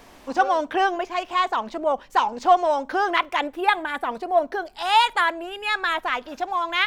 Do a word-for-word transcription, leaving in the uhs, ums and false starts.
ชั่วโมงครึ่งไม่ใช่แค่สองชั่วโมงสองชั่วโมงครึ่งนัดกันเที่ยงมาสองชั่วโมงครึ่งเอ๊ะตอนนี้เนี่ยมาสายกี่ชั่วโมงนะ